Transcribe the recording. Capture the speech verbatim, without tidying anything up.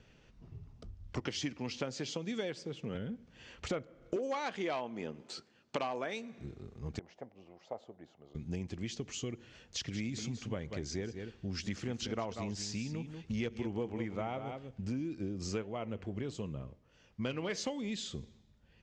Porque as circunstâncias são diversas, não é? Portanto, ou há realmente, para além, não temos tempo de nos debruçar sobre isso, mas na entrevista o professor descrevia isso muito bem, quer dizer, os diferentes graus de ensino e a probabilidade de desaguar na pobreza ou não. Mas não é só isso.